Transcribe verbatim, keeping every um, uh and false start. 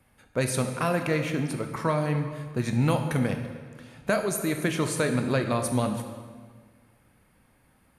based on allegations of a crime they did not commit. That was the official statement late last month.